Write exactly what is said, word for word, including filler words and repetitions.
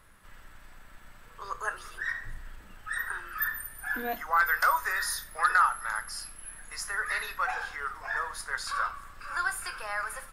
L- let me think. Um... Right. You either know this or not, Max. Is there anybody here who knows their stuff? Louis Daguerre was a